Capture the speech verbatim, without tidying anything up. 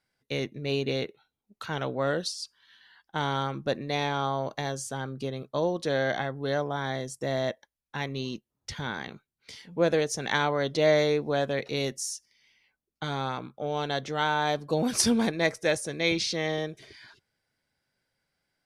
it made it kind of worse. Um, but now as I'm getting older, I realize that I need time, whether it's an hour a day, whether it's um, on a drive, going to my next destination.